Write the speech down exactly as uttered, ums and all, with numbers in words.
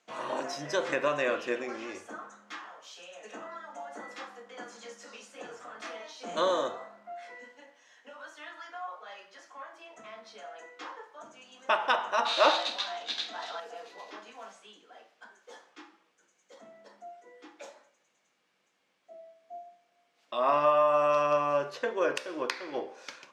아 진짜 대단해요 재능이. 어. 아 최고야 최고 최고.